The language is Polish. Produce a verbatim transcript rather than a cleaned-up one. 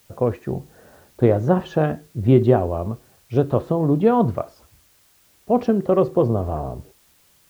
Kościół, to ja zawsze wiedziałam, że to są ludzie od was. Po czym to rozpoznawałam?